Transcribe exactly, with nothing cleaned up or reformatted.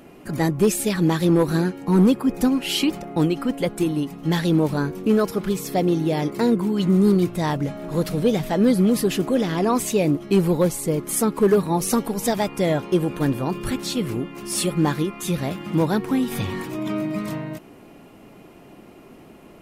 d'un dessert Marie Morin. En écoutant Chut, on écoute la télé. Marie Morin, une entreprise familiale, un goût inimitable. Retrouvez la fameuse mousse au chocolat à l'ancienne et vos recettes sans colorant, sans conservateur et vos points de vente près de chez vous sur marie tiret morin point f r.